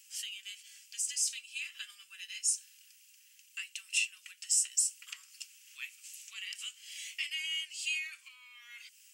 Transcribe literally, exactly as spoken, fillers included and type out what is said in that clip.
thing in it. There's this thing here, I don't know what it is. I don't you know what this is. Um, well, whatever. And then here are